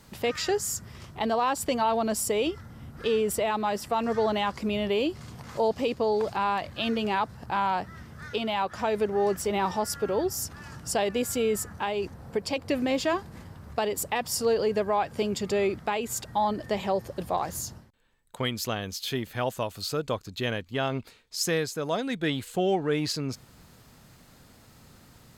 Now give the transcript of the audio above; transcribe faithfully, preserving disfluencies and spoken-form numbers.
infectious. And the last thing I want to see is our most vulnerable in our community, or people uh, ending up uh, in our COVID wards in our hospitals. So this is a protective measure, but it's absolutely the right thing to do based on the health advice. Queensland's Chief Health Officer, Doctor Janet Young, says there'll only be four reasons